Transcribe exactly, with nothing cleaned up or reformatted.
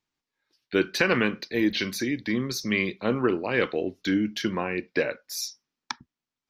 The tenement agency deems me unreliable due to my debts.